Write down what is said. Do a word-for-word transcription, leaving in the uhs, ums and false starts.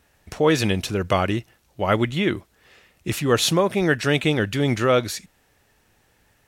poison into their body, why would you? If you are smoking or drinking or doing drugs,